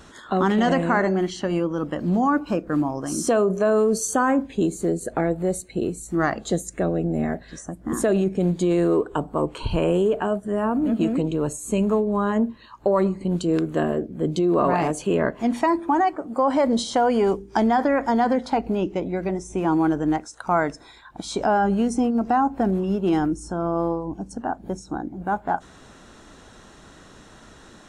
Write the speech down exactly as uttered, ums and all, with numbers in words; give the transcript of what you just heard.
Okay. On another card, I'm going to show you a little bit more paper molding. So those side pieces are this piece. Right. Just going there. Just like that. So you can do a bouquet of them. Mm-hmm. You can do a single one, or you can do the, the duo right. as here. In fact, why don't I go ahead and show you another, another technique that you're going to see on one of the next cards. Uh, using about the medium, so it's about this one, about that.